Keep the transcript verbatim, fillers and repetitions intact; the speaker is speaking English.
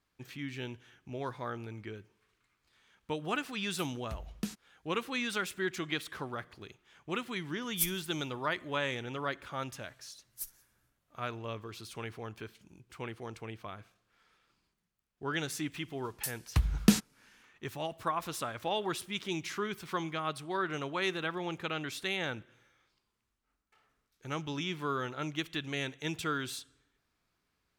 confusion, more harm than good. But what if we use them well? What if we use our spiritual gifts correctly? What if we really use them in the right way and in the right context? I love verses twenty-four and fifteen, twenty-four and twenty-five. We're going to see people repent. If all prophesy, if all were speaking truth from God's word in a way that everyone could understand, an unbeliever, an ungifted man enters